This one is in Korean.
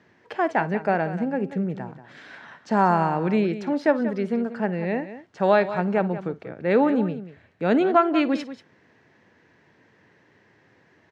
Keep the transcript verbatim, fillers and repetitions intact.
그렇게 하지 않을까라는 생각이 듭니다. 자, 우리 청취자분들이 생각하는 저와의 관계 한번 볼게요. 레오님이 연인 관계이고 싶